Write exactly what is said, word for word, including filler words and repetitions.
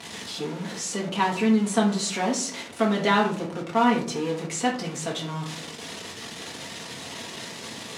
"You," said Catherine, in some distress, from a doubt of the propriety of accepting such an offer.